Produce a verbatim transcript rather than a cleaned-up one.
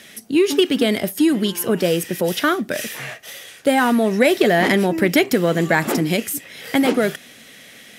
usually begin a few weeks or days before childbirth. They are more regular and more predictable than Braxton Hicks, and they grow